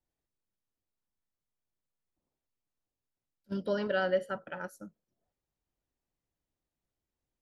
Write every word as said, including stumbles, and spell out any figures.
Não tô lembrada dessa praça.